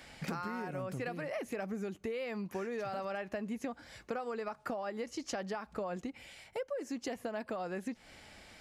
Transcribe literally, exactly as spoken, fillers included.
caro, si era, pre- eh, si era preso il tempo, lui doveva lavorare tantissimo, però voleva accoglierci, ci ha già accolti. E poi è successa una cosa, è succ-